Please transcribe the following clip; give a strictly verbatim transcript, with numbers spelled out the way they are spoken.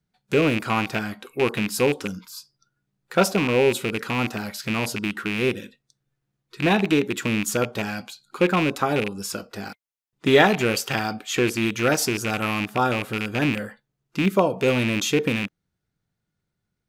billing contact, or consultants. Custom roles for the contacts can also be created. To navigate between subtabs, click on the title of the subtab. The Address tab shows the addresses that are on file for the vendor. Default billing and shipping